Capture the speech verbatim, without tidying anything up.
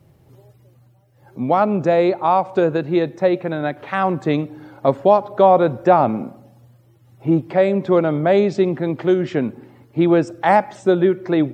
One day after that he had taken an accounting of what God had done, he came to an amazing conclusion. He was absolutely